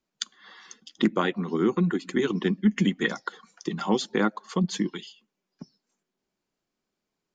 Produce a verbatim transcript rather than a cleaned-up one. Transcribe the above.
Die beiden Röhren durchqueren den Uetliberg, den Hausberg von Zürich.